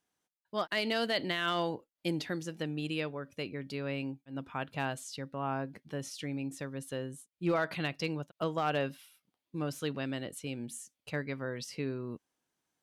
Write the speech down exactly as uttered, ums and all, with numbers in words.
Well, I know that now in terms of the media work that you're doing in the podcast, your blog, the streaming services, you are connecting with a lot of mostly women, it seems, caregivers who